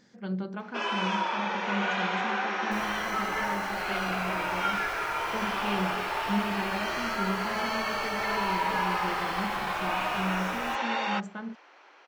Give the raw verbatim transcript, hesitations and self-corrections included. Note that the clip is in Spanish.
De pronto otra ocasión para que conversemos un poco más acerca de ese tema, ¿verdad? Porque me llama la atención precisamente el tema de, de los veganos, o sea, se me hace sí, bastante